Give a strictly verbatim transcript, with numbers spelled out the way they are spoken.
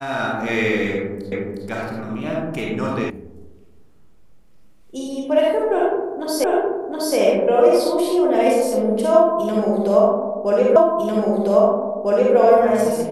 eh, gastronomía que no te... Y por ejemplo, no sé, no sé, probé sushi una vez hace mucho y no me gustó, volví y no me gustó, volví a probar una vez hace